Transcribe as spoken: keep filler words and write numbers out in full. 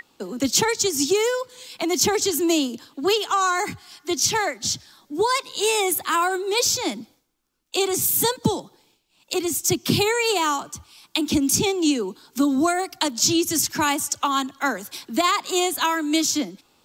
The church is you and the church is me. We are the church. What is our mission? It is simple. It is to carry out and continue the work of Jesus Christ on earth. That is our mission.